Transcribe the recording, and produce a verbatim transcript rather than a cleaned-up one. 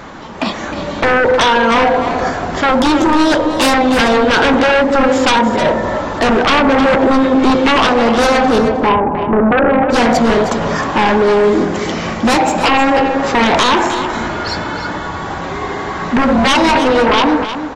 O Allah, forgive me and my mother, father, and all the Muslim people on the day of His judgment. Amen. That's all for us. Goodbye, everyone.